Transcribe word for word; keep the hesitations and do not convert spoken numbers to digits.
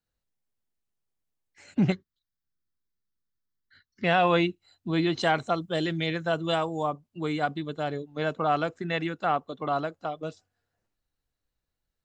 क्या वही वही जो चार साल पहले मेरे साथ हुआ वो आप वही आप भी बता रहे हो। मेरा थोड़ा अलग सिनेरियो था, आपका थोड़ा अलग था बस।